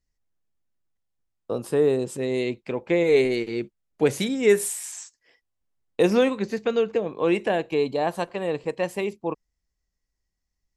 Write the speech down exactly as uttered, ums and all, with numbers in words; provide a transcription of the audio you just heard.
Entonces, eh, creo que, pues sí, es, es lo único que estoy esperando último- ahorita, que ya saquen el G T A seis.